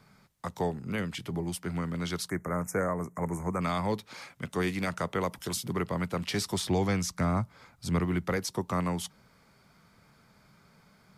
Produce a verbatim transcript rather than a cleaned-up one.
ako, neviem, či to bol úspech mojej manažerskej práce, ale, alebo zhoda náhod, ako jediná kapela, pokiaľ si dobre pamätám, československá, sme robili pred Skokanou